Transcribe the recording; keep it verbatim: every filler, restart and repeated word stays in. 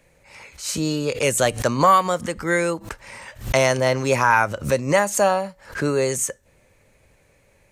She is like the mom of the group. And then we have Vanessa, who is